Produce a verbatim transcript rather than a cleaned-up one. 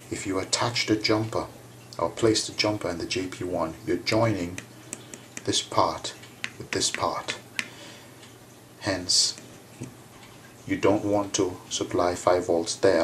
if you attach the jumper or place the jumper in the J P one, you're joining this part with this part. Hence, you don't want to supply five volts there